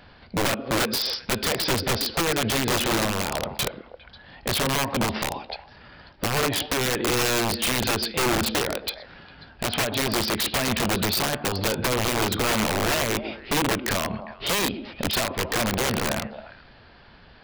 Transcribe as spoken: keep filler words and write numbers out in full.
But it's, the text says the Spirit of Jesus will not allow them to. It's a remarkable thought. The Holy Spirit is Jesus in the Spirit. That's why Jesus explained to the disciples that though he was going away, he would come. He himself would come again to them.